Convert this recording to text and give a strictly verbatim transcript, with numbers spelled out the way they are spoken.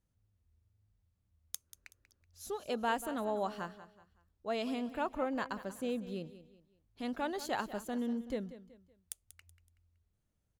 So ebaasa na wɔwɔ ha. Wɔyɛ henkra koro na afasa ebien. Henkra no hyɛ afasa no ntam.